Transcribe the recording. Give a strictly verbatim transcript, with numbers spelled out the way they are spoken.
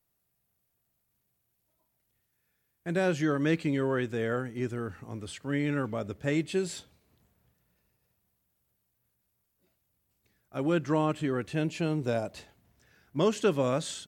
And as you're making your way there, either on the screen or by the pages, I would draw to your attention that most of us